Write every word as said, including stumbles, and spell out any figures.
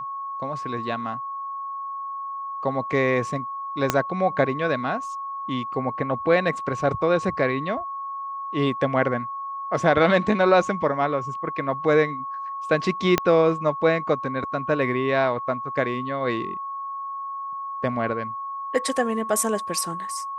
¿cómo se les llama? Como que se, en- les da como cariño de más y como que no pueden expresar todo ese cariño y te muerden. O sea, realmente no lo hacen por malos, es porque no pueden, están chiquitos, no pueden contener tanta alegría o tanto cariño y te muerden. De hecho, también le pasa a las personas.